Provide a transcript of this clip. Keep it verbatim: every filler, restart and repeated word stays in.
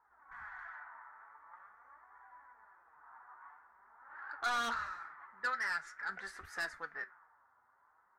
Uh, don't ask. I'm just obsessed with it.